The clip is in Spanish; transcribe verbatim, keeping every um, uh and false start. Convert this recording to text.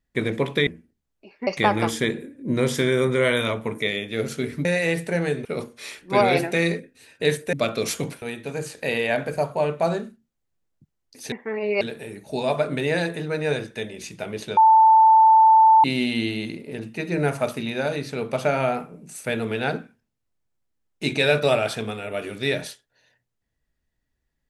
¿Qué deporte? Que no Destaca. sé, no sé de dónde lo han dado porque yo soy... Es tremendo, pero Bueno, este, este patoso. Y entonces eh, ha empezado a jugar al pádel. y- Él, eh, jugaba, venía, él venía del tenis y también se le... Y el tío tiene una facilidad y se lo pasa fenomenal y queda todas las semanas, varios días.